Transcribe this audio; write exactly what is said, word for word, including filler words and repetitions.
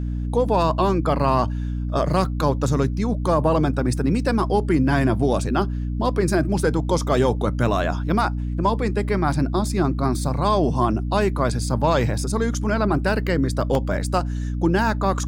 kovaa, ankaraa rakkautta, se oli tiukkaa valmentamista, niin mitä mä opin näinä vuosina? Mä opin sen, että musta ei tule koskaan joukkuepelaaja. Ja mä, ja mä opin tekemään sen asian kanssa rauhan aikaisessa vaiheessa. Se oli yksi mun elämän tärkeimmistä opeista, kun nämä kaksi